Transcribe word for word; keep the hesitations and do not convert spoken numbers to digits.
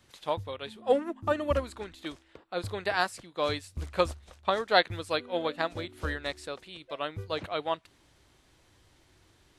to talk about. I oh, I know what I was going to do. I was going to ask you guys, because Pyro Dragon was like, oh, I can't wait for your next L P, but I'm like, I want